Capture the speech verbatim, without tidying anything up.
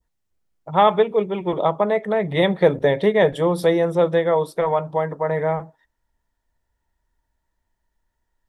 हाँ बिल्कुल बिल्कुल, अपन एक ना गेम खेलते हैं, ठीक है? जो सही आंसर देगा उसका वन पॉइंट पड़ेगा।